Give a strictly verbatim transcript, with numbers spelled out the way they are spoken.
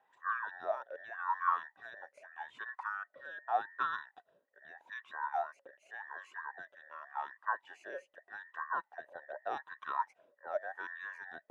Purchases depend directly from the applicant rather than using it